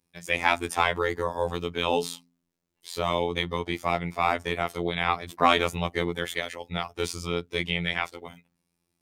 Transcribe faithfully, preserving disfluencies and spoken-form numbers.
as they have the tiebreaker over the Bills. So they both be five and five. They'd have to win out. It probably doesn't look good with their schedule. No, this is a the game they have to win.